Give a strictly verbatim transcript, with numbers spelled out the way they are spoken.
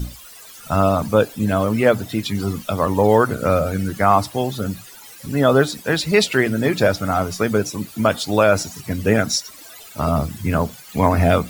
Uh, but, you know, you have the teachings of, of our Lord uh, in the Gospels. And, you know, there's there's history in the New Testament, obviously, but it's much less. It's condensed. Uh, you know, we only have